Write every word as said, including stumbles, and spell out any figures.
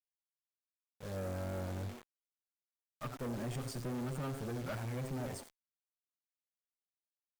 آه، اكتر من اي شخص تاني مثلا، فده بيبقى حاجه اسمها